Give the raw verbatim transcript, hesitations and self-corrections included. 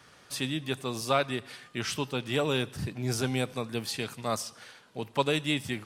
сидит где-то сзади и что-то делает незаметно для всех нас. Вот подойдите